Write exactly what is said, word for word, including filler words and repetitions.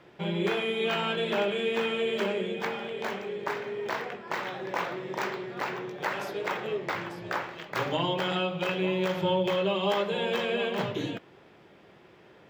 امام اولی فوق‌العاده